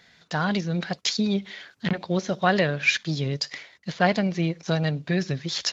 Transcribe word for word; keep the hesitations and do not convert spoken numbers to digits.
da die Sympathie eine große Rolle spielt. Es sei denn, Sie so einen Bösewicht